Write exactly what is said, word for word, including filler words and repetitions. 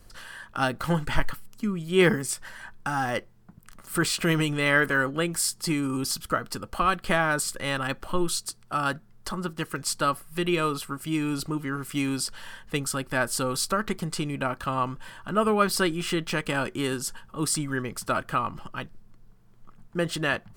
uh, going back a few years uh, for streaming there. There are links to subscribe to the podcast, and I post uh, tons of different stuff, videos, reviews, movie reviews, things like that. So start to continue dot com. Another website you should check out is O C remix dot com. I mentioned that